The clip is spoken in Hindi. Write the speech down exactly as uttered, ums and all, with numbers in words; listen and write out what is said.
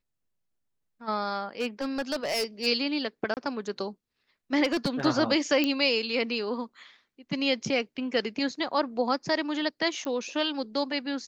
हाँ एकदम मतलब एलियन ही लग पड़ा था मुझे तो। मैंने कहा तुम तो हाँ सब हाँ। सही में एलियन ही हो। इतनी अच्छी एक्टिंग करी थी उसने, और बहुत सारे मुझे लगता है सोशल मुद्दों पे भी